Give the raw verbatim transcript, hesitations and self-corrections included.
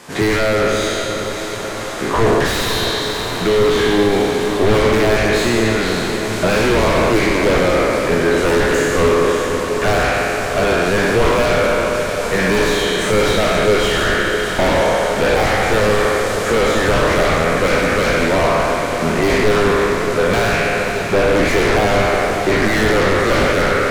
They are the crooks, those who work behind the scenes, and anyone who is together in this direction of time. And it is important in this first anniversary of the actual first introduction in twenty twenty-one, April the ninth, that we should have a view of reflection